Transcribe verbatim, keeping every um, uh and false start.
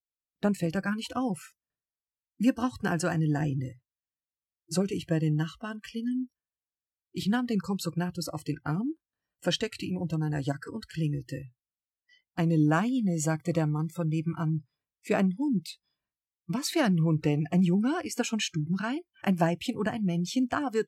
Dann fällt er gar nicht auf. Wir brauchten also eine Leine. Sollte ich bei den Nachbarn klingeln? Ich nahm den Compsognathus auf den Arm, versteckte ihn unter meiner Jacke und klingelte. »Eine Leine«, sagte der Mann von nebenan, »für einen Hund.« »Was für einen Hund denn? Ein Junger? Ist er schon stubenrein? Ein Weibchen oder ein Männchen? Da wird